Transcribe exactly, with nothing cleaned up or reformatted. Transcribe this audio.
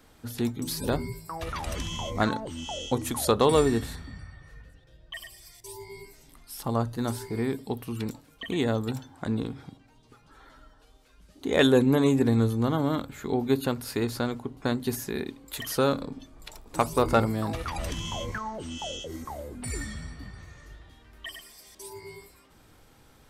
Sevgili bir silah. Hani o çıksa da olabilir. Salahattin askeri otuz gün. İyi abi. Hani diğerlerinden iyidir en azından ama şu Oge çantası, efsane kurt pençesi çıksa takla atarım yani.